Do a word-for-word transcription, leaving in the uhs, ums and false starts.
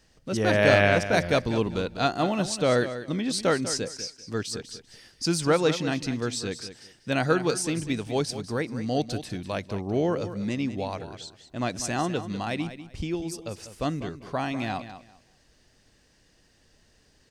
Let's yeah. back up. Let's back up a little bit. I, I want to start, start, let me just start in six, verse six. So this is Revelation nineteen, verse six. Then I heard what seemed to be the voice of a great multitude, like the roar of many waters, and like the sound of mighty peals of thunder, crying out,